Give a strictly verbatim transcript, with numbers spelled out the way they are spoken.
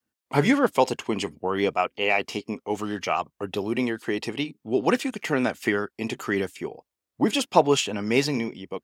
Have you ever felt a twinge of worry about A I taking over your job or diluting your creativity? Well, what if you could turn that fear into creative fuel? We've just published an amazing new ebook